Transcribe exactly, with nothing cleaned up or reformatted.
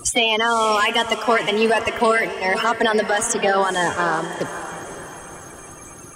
saying, oh, I got the court, then you got the court, and they're hopping on the bus to go on a, um, the